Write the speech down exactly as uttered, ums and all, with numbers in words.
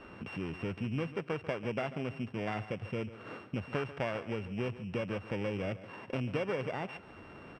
So if you missed the first part, go back and listen to the last episode. The first part was with Deborah Fileta. And Deborah is actually